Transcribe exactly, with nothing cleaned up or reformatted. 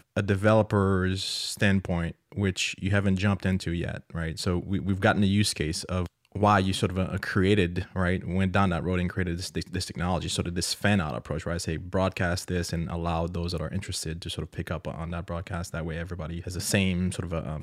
a developer's standpoint, which you haven't jumped into yet, right? So we, we've gotten a use case of why you sort of uh, created, right, went down that road and created this, this technology, sort of this fan out approach, right? Say broadcast this and allow those that are interested to sort of pick up on that broadcast. That way everybody has the same sort of a,